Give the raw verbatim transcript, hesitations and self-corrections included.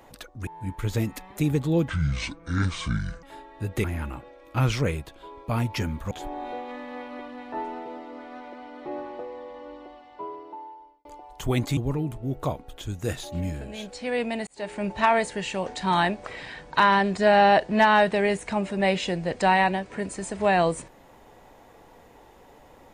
we present David Lodge's essay, The Diana, as read by Jim Brooks. Twenty world woke up to this news. From the Interior Minister from Paris for a short time, and uh, now there is confirmation that Diana, Princess of Wales,